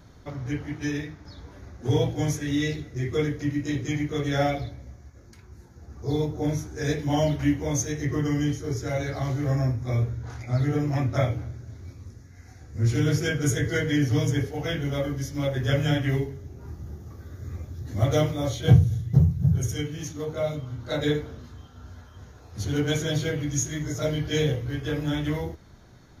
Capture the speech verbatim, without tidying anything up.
Madame député, vos conseillers des collectivités territoriales, vos membres du Conseil économique, social et environnemental, environnemental. Monsieur le chef de secteur des eaux et forêts de l'arrondissement de Diamniadio, Madame la chef de service local du C A D E P, Monsieur le médecin chef du district sanitaire de Diamniadio,